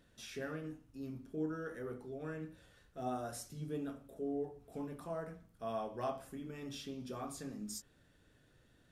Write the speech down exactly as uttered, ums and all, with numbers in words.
Sharon, Ian Porter, Eric Lauren, uh, Stephen Cor- Cornicard, uh, Rob Freeman, Shane Johnson, and